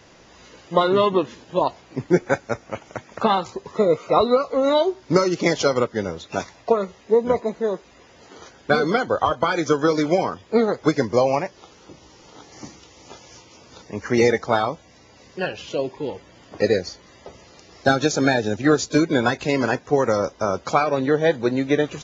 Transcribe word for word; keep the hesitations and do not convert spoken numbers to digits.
My nose is stuffed. Can I, can I shove it up your nose? No, you can't shove it up your nose. No. Okay, let's make it here. Now remember, our bodies are really warm. Mm-hmm. We can blow on it and create a cloud. That is so cool. It is. Now just imagine, if you're a student and I came and I poured a, a cloud on your head, wouldn't you get interested?